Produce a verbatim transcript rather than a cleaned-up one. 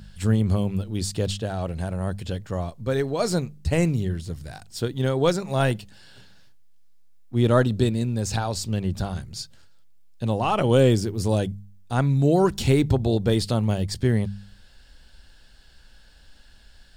dream home that we sketched out and had an architect draw. But it wasn't ten years of that. So, you know, it wasn't like we had already been in this house many times. In a lot of ways, it was like I'm more capable based on my experience